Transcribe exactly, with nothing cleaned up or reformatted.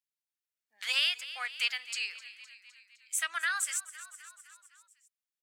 Did or didn't do. Someone else is